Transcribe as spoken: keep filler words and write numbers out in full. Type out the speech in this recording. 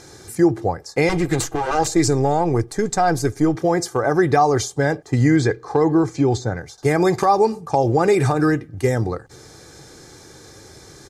fuel points. And you can score all season long with two times the fuel points for every dollar spent to use at Kroger Fuel Centers. Gambling problem? Call one eight hundred gambler.